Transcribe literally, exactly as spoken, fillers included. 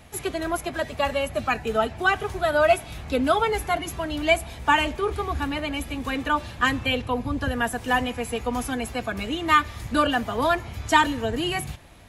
que tenemos que platicar de este partido. Hay cuatro jugadores que no van a estar disponibles para el Turco Mohamed en este encuentro ante el conjunto de Mazatlán F C, como son Estefan Medina, Dorlan Pavón, Charly Rodríguez.